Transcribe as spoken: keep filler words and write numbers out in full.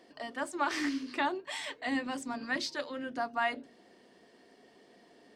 äh, das machen kann, äh, was man möchte, ohne dabei